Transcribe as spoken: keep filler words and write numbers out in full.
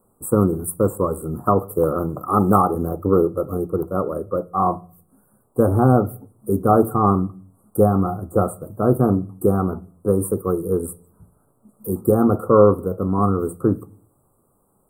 Sony that specializes in healthcare, and I'm not in that group, but let me put it that way, but um, that have a DICOM gamma adjustment. DICOM gamma basically is a gamma curve that the monitor is pre